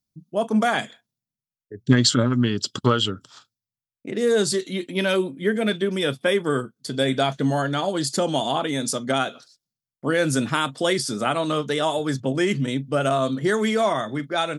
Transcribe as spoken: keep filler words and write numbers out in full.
Welcome back. Thanks for having me. It's a pleasure. It is. It, you, you know, you're going to do me a favor today, Doctor Martin. I always tell my audience I've got friends in high places. I don't know if they always believe me, but um, here we are. We've got a,